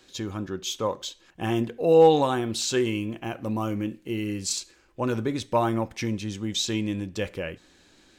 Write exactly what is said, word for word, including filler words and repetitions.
two hundred stocks. And all I am seeing at the moment is one of the biggest buying opportunities we've seen in a decade.